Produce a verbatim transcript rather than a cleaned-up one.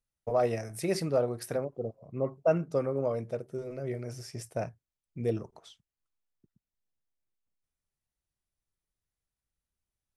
vaya, sigue siendo algo extremo, pero no tanto, ¿no? Como aventarte de un avión, eso sí está de locos.